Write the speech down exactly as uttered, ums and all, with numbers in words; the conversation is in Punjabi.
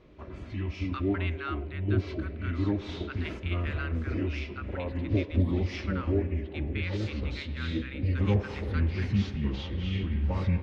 ਆਪਣੇ ਨਾਮ ਦੇ ਦਸਤਖਤ ਕਰੋ ਅਤੇ ਇਹ ਐਲਾਨ ਕਰੋ ਕਿ ਆਪਣੀ ਸਥਿਤੀ ਦੀ ਸੂਚੀ ਬਣਾਓ ਕਿ ਪੇਸ਼ ਕੀਤੀ ਗਈ ਜਾਣਕਾਰੀ ਸਹੀ ਅਤੇ ਸੱਚ ਹੈ।